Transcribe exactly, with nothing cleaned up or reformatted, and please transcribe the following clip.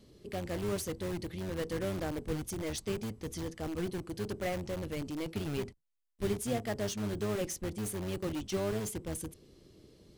I kanë kaluar sektori të krimeve të rënda në policinë e shtetit, të cilët kanë mbërritur këtë të premte në vendin e krimit. Policia ka tashmë në dorë ekspertizën mjekoligjore sipas të